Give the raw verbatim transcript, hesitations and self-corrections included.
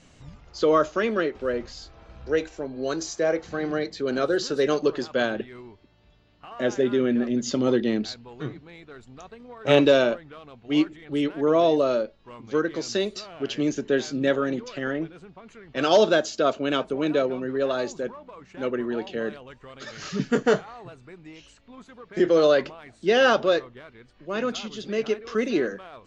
So our frame rate breaks break from one static frame rate to another, so they don't look as bad as they do in in some other games. And uh, we we we're all uh, vertical synced, which means that there's never any tearing, and all of that stuff went out the window when we realized that nobody really cared. People are like, "Yeah, but why don't you just make it prettier?"